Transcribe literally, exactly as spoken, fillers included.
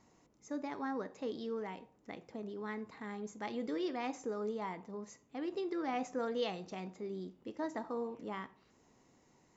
so that one will take you like like twenty one times but you do it very slowly ah those everything do very slowly and gently because the whole ya